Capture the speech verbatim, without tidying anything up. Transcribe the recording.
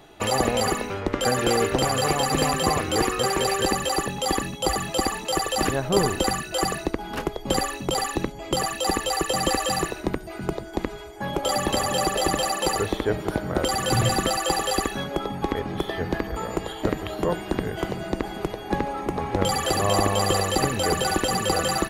Oh, Granddaddy, come on, come on, come on, come on. Yep, yep, yep, yep. Yahoo! The chef is mad. Hey, the chef is around. The chef is so good.